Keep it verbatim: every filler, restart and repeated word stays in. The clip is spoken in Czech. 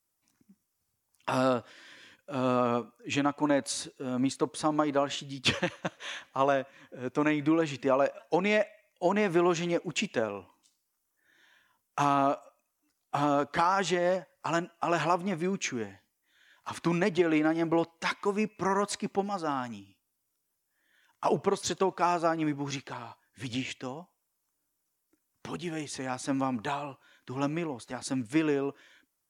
že nakonec místo psa mají další dítě, ale to není důležité. Ale on je, on je vyloženě učitel. A, a káže, ale, ale hlavně vyučuje. A v tu neděli na něm bylo takový prorocký pomazání. A uprostřed toho kázání mi Bůh říká, vidíš to? Podívej se, já jsem vám dal tuhle milost. Já jsem vylil